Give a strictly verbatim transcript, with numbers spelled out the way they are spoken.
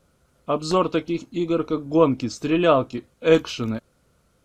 Обзор таких игр как гонки, стрелялки, экшены.